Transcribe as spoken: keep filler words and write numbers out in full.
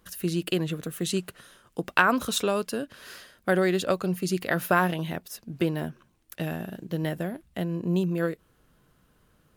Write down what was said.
fysiek in. Dus je wordt er fysiek op aangesloten, waardoor je dus ook een fysieke ervaring hebt binnen uh, de Nether. En niet meer